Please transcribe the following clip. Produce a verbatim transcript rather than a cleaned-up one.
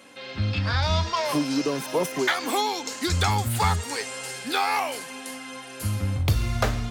Who you don't fuck with? I'm who you don't fuck with. No!